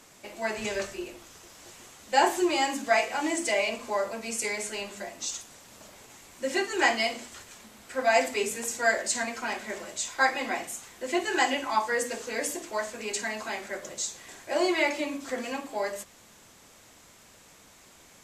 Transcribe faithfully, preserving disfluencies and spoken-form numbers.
worthy of a fee. Thus, the man's right on his day in court would be seriously infringed. The Fifth Amendment provides basis for attorney-client privilege. Hartman writes, "The Fifth Amendment offers the clearest support for the attorney-client privilege. Early American criminal courts